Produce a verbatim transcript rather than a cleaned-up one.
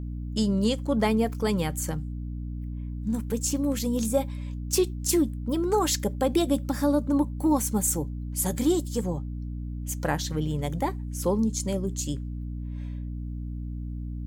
и никуда не отклоняться. Но почему же нельзя чуть-чуть, немножко побегать по холодному космосу, согреть его? Спрашивали иногда солнечные лучи.